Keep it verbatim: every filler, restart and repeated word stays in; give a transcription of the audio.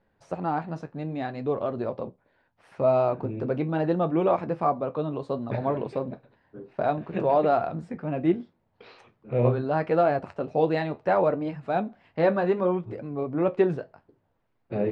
بس احنا احنا ساكنين يعني دور ارضي يعتبر. فكنت مم. بجيب مناديل مبلوله واحدفها على البلكونه اللي قصادنا، العماره اللي قصادنا. فاهم؟ كنت بقعد امسك مناديل اه. وابلها كده، هي تحت الحوض يعني وبتاع، وارميها. فاهم؟ هي مناديل مبلوله بت- مبلوله بتلزق.